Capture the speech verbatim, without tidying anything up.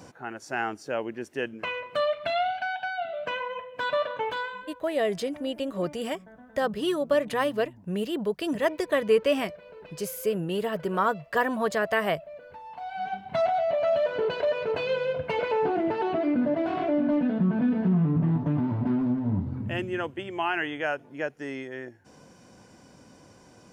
kind of sound. So we just did. कोई urgent meeting होती है तभी उबर ड्राइवर मेरी बुकिंग रद्द कर देते हैं, जिससे मेरा दिमाग गर्म हो जाता है। And you know, B minor, you got you got the uh...